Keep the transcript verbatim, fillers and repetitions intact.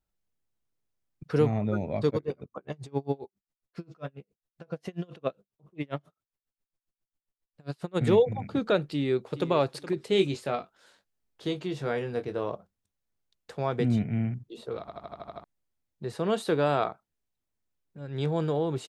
プログまあ、でも分そういうことやっかる。ぱね、情報空間に、なんか洗脳とか得意じゃん。だからそのうんう情報ん。空間っていう言葉をつく定義した研究者がいるんだけど、トマうんうベチっん。ていう人が。で、その人が、日本のオウム